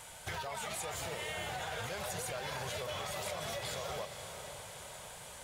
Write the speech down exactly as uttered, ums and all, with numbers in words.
J'en suis certain, même si c'est à une hauteur de soixante pour cent ou à